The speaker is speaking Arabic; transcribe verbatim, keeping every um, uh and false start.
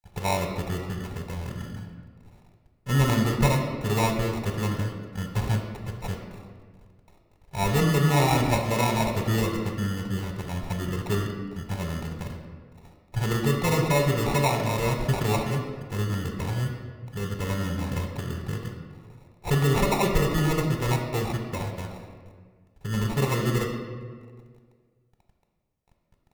قطاع التكاتك القطاعية. أما الإنجلترا رباط اسكتلندا منتخب القط. أعظم مجموعة عن حضران الخطيرة تقدم فيها طبعا حبيب الكل منتخب الإنجلترا. منتخب الكل قرر فاز بالسبع مباريات صفر واحدة ولازم يطلعهم بعد ثمانية مباريات كالإنجلترا. سجل سبعة وثلاثين هدف في ثلاث أو ست أهداف. إنما الفرقة اللي قدرت